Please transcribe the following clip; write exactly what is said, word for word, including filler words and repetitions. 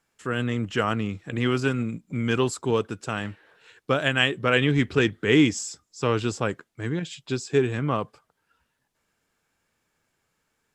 friend named Johnny, and he was in middle school at the time. But and I but I knew he played bass, so I was just like, maybe I should just hit him up.